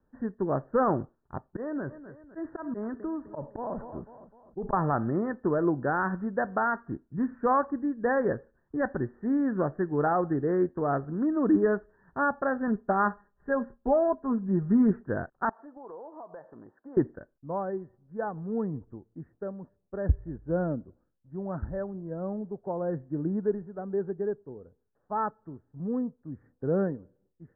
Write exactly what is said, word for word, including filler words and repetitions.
situação apenas pensamentos opostos. O parlamento é lugar de debate, de choque de ideias, e é preciso assegurar o direito às minorias a apresentar seus pontos de vista, assegurou Roberto Mesquita. Nós, de há muito, estamos precisando de uma reunião do Colégio de Líderes e da mesa diretora. Fatos muito estranhos